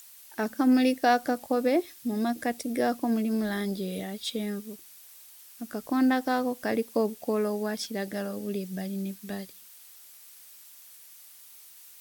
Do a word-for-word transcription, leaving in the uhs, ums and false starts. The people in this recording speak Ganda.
Akamuli ka kakobe mu makkati gaako mulimu langi eya kyenvu. Akakonda kaako kaliko obukoola obwa kiragala obuli ebbali n'ebbali.